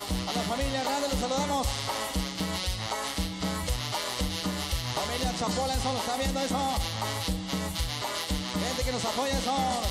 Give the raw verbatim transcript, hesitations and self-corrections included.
A la familia grande les saludamos. Familia Chapola, eso lo está viendo eso. Gente que nos apoya, eso.